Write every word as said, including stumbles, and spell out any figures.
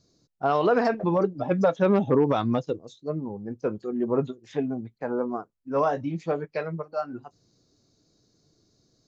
انا والله بحب برضه بحب افلام الحروب عامه اصلا، وان انت بتقول لي برضه الفيلم بيتكلم عن اللي هو قديم شويه، بيتكلم برضه عن اللي حصل